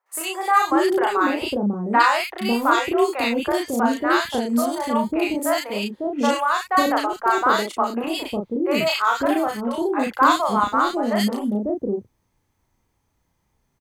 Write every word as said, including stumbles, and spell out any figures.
સિંગના મત પ્રમાણે ડાયટરી ફાઇટોકેમિકલ્સ પરના જંતુજનો કેન્સરને શરૂઆતના તબક્કામાં જ પકડીને તેને આગળ વધતું અટકાવવામાં મદદરૂપ